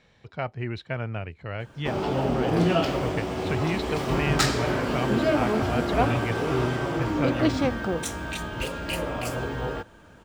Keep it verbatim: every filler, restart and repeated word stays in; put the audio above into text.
The cop, he was kind of nutty, correct? Yeah. Right. Yeah. Okay. So he used to win when Thomas Parking lots, couldn't get food. エクシェク